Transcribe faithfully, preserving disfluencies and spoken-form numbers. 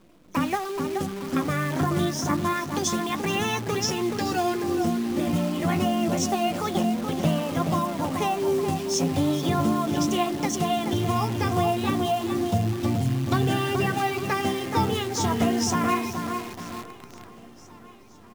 Amarro mis zapatos y me aprieto el cinturón. Me miro en el espejo y en mi pelo pongo gel. Cepillo mis dientes que mi boca huela bien. Doy media vuelta y comienzo a pensar.